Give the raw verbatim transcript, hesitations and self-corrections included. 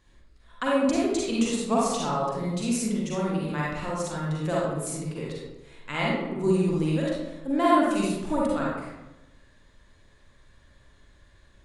I endeavoured to interest Rothschild and induce him to join me in my Palestine development syndicate. And, will you believe it, the man refused point blank.